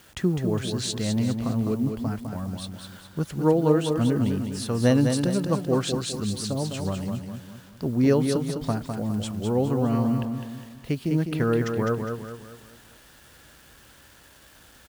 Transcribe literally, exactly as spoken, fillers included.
two horses standing upon wooden platforms with rollers underneath, so that instead of the horses themselves running, the wheels of the platforms whirled around, taking the carriage wherever